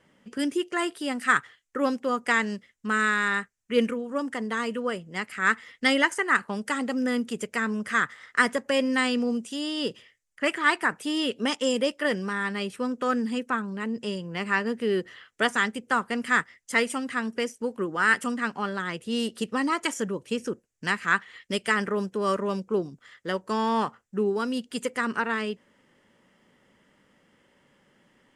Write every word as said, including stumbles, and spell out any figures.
พื้นที่ใกล้เคียงค่ะรวมตัวกันมาเรียนรู้ร่วมกันได้ด้วยนะคะในลักษณะของการดำเนินกิจกรรมค่ะอาจจะเป็นในมุมที่คล้ายๆกับที่แม่เอได้เกริ่นมาในช่วงต้นให้ฟังนั่นเองนะคะก็คือประสานติดต่อกันค่ะใช้ช่องทางเฟซบุ๊กหรือว่าช่องทางออนไลน์ที่คิดว่าน่าจะสะดวกที่สุดนะคะในการรวมตัวรวมกลุ่มแล้วก็ดูว่ามีกิจกรรมอะไร